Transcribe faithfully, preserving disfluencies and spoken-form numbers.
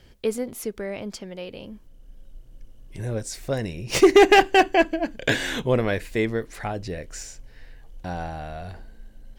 isn't super intimidating. You know, it's funny. One of my favorite projects uh,